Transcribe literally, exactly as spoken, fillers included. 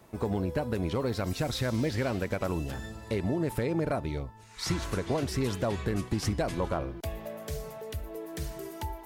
Comunitat d'emissores amb xarxa més gran de Catalunya. Emun F M Ràdio. Sis freqüències d'autenticitat local.